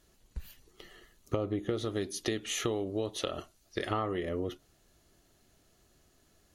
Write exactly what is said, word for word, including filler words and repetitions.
But because of its deep shore water, the area was